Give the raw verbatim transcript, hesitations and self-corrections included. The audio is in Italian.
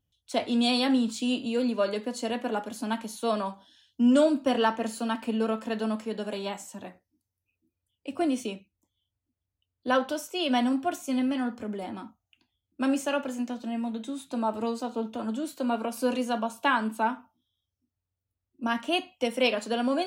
Cioè, i miei amici io gli voglio piacere per la persona che sono, non per la persona che loro credono che io dovrei essere. E quindi sì, l'autostima è non porsi nemmeno il problema. Ma mi sarò presentato nel modo giusto, ma avrò usato il tono giusto, ma avrò sorriso abbastanza? Ma che te frega, cioè dal momento